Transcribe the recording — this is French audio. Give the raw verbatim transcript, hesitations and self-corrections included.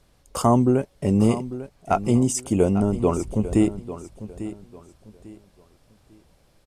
Trimble est né à Enniskillen dans le comté.